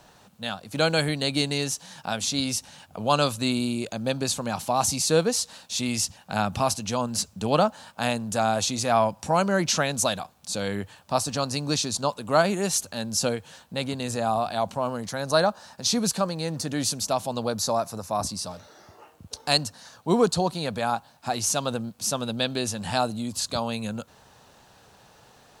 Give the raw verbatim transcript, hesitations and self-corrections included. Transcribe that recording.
Now, if you don't know who Negin is, um, she's one of the members from our Farsi service. She's uh, Pastor John's daughter, and uh, she's our primary translator. So Pastor John's English is not the greatest, and so Negin is our, our primary translator. And she was coming in to do some stuff on the website for the Farsi side. And we were talking about how some of the some of the members and how the youth's going and